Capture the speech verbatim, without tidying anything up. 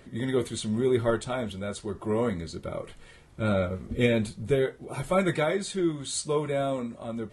You're going to go through some really hard times, and that's what growing is about. Uh, and there, I find the guys who slow down on their